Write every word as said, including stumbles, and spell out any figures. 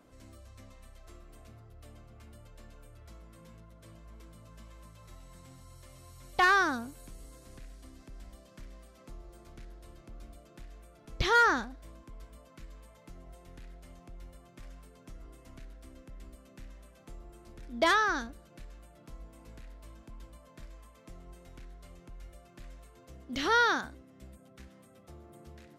टा ठा डा ढा